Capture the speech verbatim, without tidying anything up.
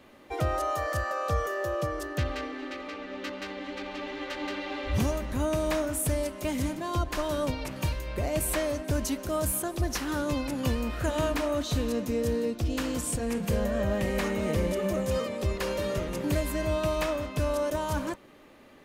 होठों से कह ना पाऊं, कैसे तुझको समझाऊं, खामोश दिल की सदाएं।